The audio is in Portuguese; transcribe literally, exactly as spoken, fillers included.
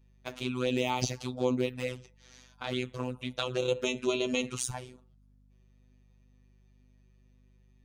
Aquilo ele acha que o gordo é dele. Aí pronto, então de repente o elemento saiu.